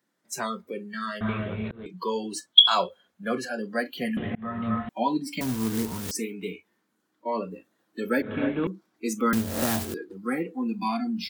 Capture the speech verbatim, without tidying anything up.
Time for nine days. It goes out. Notice how the red candle is burning. All of these candles were lit on the same day. All of them. The red candle is burning faster. The red on the bottom